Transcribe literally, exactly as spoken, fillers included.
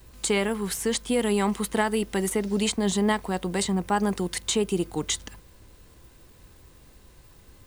Вчера в същия район пострада и петдесетгодишна жена, която беше нападната от четири кучета.